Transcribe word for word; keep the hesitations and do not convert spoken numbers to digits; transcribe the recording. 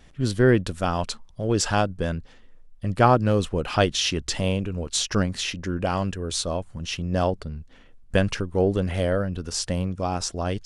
He was very devout, always had been, and God knows what heights she attained and what strength she drew down to herself when she knelt and bent her golden hair into the stained glass light.